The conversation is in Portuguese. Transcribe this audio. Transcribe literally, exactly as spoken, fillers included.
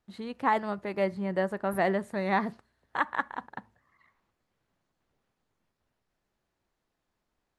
Gi cai numa pegadinha dessa com a velha sonhada.